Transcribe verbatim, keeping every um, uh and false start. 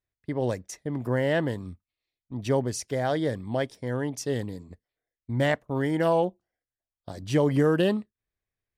people like Tim Graham and, and Joe Biscaglia and Mike Harrington and Matt Perino, uh, Joe Yerdon.